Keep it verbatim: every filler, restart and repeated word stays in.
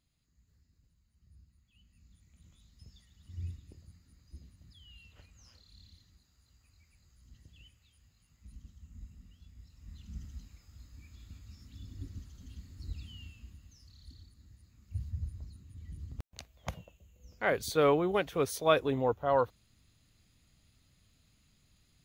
All right, so we went to a slightly more powerful